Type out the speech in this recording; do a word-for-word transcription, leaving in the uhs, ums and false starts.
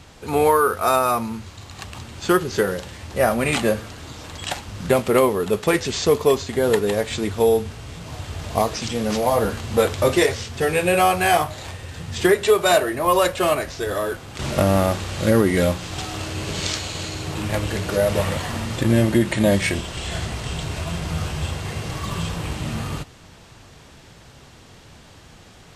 more um, surface area. Yeah, we need to dump it over. The plates are so close together they actually hold oxygen and water. But okay, turning it on now. Straight to a battery. No electronics there, Art. Uh, there we go. Didn't have a good grab on it. Didn't have a good connection.